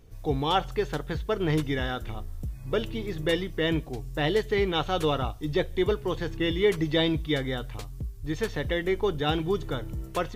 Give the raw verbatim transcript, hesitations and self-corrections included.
को मार्स के सरफेस पर नहीं गिराया था, बल्कि इस बेली पैन को पहले से ही नासा द्वारा इजेक्टेबल प्रोसेस के लिए डिजाइन किया गया था, जिसे सैटरडे को जानबूझकर